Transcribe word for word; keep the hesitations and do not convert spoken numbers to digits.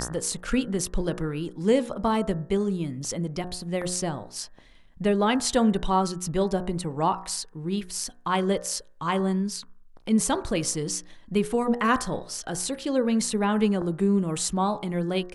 that secrete this polypary live by the billions in the depths of their cells. Their limestone deposits build up into rocks, reefs, islets, islands. In some places, they form atolls, a circular ring surrounding a lagoon or small inner lake